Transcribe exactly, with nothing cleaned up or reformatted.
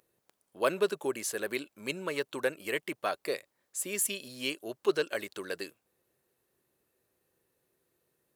ஒன்பது கோடி செலவில் மின்மயத்துடன் இரட்டிப்பாக்க சிசிஈஏ ஒப்புதல் அளித்துள்ளது.